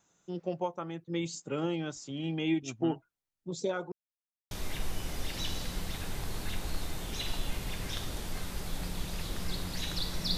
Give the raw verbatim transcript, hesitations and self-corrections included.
um comportamento meio estranho, assim, meio, tipo, uhum. não sei, algo...